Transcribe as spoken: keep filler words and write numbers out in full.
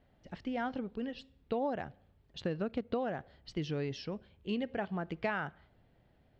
Αυτοί οι άνθρωποι που είναι τώρα, στο εδώ και τώρα στη ζωή σου, είναι πραγματικά